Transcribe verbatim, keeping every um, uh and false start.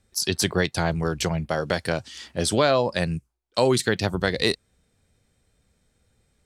It's, it's a great time. We're joined by Rebecca as well, and always great to have Rebecca. It,